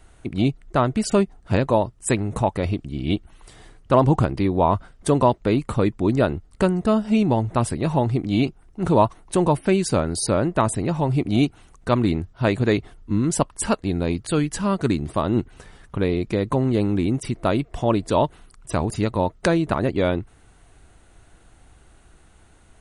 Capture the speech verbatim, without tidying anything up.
協議，但必須係一個正確嘅協議。特朗普強調話，中國比佢本人更加希望達成一項協議。咁佢話，中國非常想達成一項協議。今年係佢哋五十七年嚟最差嘅年份，佢哋嘅供應鏈徹底破裂咗，就好似一個雞蛋一樣。